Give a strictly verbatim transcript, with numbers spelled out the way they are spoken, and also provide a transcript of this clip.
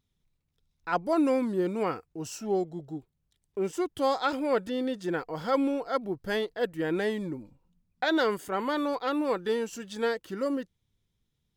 Abɔnom mmienu a osuo gugu. Nsutɔ ahoɔden no gyina ɔha mu abu pɛn aduanan num. Ɛna mframa no anoɔden nso gyina kilomita